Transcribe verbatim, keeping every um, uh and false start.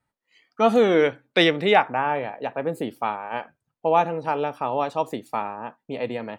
ก็คือธีมที่อยากได้อ่ะอยากได้เป็นสีฟ้าเพราะว่าทั้งฉันและเขาอ่ะชอบสีฟ้ามีไอเดียไหม